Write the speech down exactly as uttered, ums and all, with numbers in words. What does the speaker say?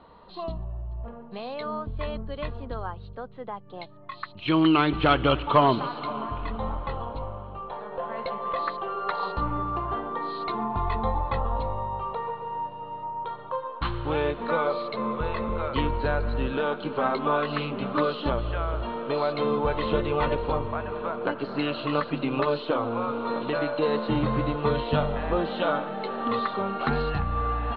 冥王星プレシドは一つだけ。ジョンナイタードットコムWake up, give thanks to the lucky for money, devotion. Me want know what the shorty want it from. Like I say, she not feel the motion. Baby girl, she feel the motion, motion.